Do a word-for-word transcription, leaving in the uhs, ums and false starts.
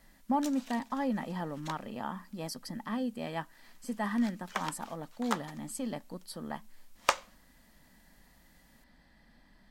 Mä oon nimittäin aina ihaillut Mariaa, Jeesuksen äitiä, ja sitä hänen tapaansa olla kuuliainen sille kutsulle,